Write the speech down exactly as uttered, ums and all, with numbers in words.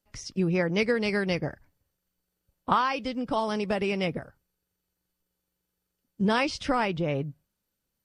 You hear nigger, nigger, nigger. I didn't call anybody a nigger. Nice try, Jade.